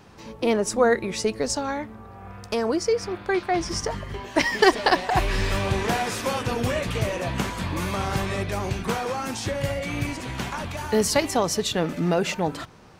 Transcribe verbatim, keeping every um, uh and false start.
And it's where your secrets are. And we see some pretty crazy stuff. The estate sale is such an emotional time.